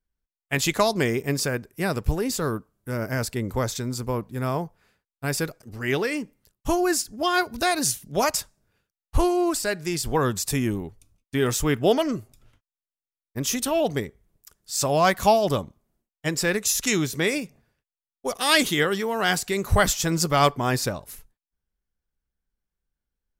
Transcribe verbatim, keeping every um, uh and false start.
And she called me and said, yeah, the police are uh, asking questions about, you know. And I said, really? Who is, why, that is, what? Who said these words to you, dear sweet woman? And she told me. So I called him and said, excuse me. Well, I hear you are asking questions about myself.